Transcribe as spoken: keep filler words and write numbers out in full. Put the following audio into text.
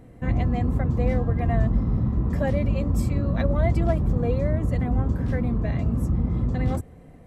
And then from there, we're gonna cut it into, I want to do like layers, and I want curtain bangs. And I also